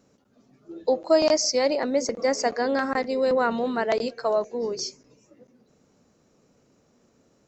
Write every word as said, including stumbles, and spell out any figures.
uko Yesu yari ameze byasaga nkaho ari we wa mumarayika waguye